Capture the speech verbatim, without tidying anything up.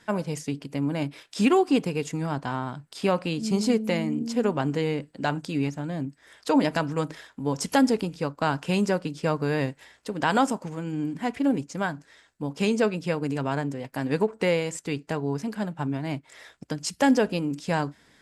이 될 수 있기 때문에 기록이 되게 중요하다. 기억이 진실된 채로 음. 만들 남기 위해서는 조금 약간 물론 뭐 집단적인 기억과 개인적인 기억을 조금 나눠서 구분할 필요는 있지만 뭐 개인적인 기억은 네가 말한 대로 약간 왜곡될 수도 있다고 생각하는 반면에 어떤 집단적인 기억